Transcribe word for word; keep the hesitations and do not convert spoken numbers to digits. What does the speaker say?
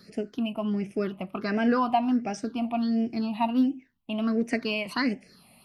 Estos químicos muy fuertes, porque además luego también paso tiempo en el, en el jardín y no me gusta que, ¿sabes?